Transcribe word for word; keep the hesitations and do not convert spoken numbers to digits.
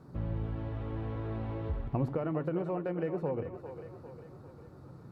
നമസ്കാരം, Vettan news on ടൈമിലേക്ക് സ്വാഗതം.